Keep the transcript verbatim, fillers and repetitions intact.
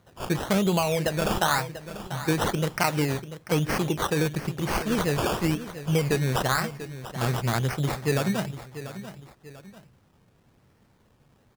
surfando uma onda dessa, desse mercado antigo de produto que precisa se modernizar, mas nada substitui a humanidade.